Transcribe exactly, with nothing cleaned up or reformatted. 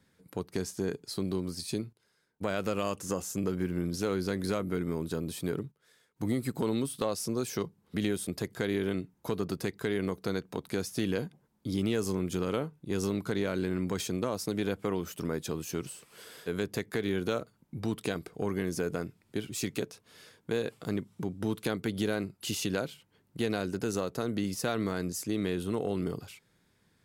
podcast'te sunduğumuz için. Bayağı da rahatız aslında birbirimize. O yüzden güzel bir bölüm olacağını düşünüyorum. Bugünkü konumuz da aslında şu. Biliyorsun Tek Kariyer'in kod adı tek kariyer nokta net podcast'i ile yeni yazılımcılara yazılım kariyerlerinin başında aslında bir rehber oluşturmaya çalışıyoruz. Ve Tek Kariyer'de bootcamp organize eden bir şirket. Ve hani bu bootcamp'e giren kişiler genelde de zaten bilgisayar mühendisliği mezunu olmuyorlar.